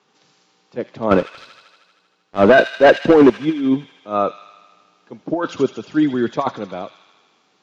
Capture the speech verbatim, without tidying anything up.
tectonics. Uh, that, that point of view uh, comports with the three we were talking about.